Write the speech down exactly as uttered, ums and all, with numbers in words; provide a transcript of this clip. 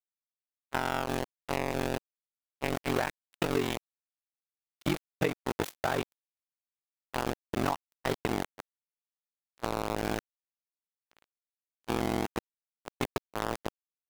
um, and, and you actually give people a space um, not taken um, in, uh,